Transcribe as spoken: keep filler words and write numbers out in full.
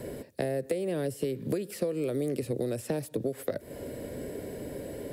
Teine asi, võiks olla mingisugune säästupuhver.